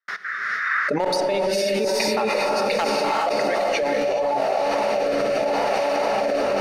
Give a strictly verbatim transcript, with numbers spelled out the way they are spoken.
The most famous speaker is Captain Frederick John.